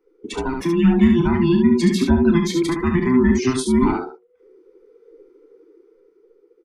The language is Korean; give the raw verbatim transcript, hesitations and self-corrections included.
저 같은 이용의 인원이 있는지 지난달에 침착하게 대응해 주셨습니다.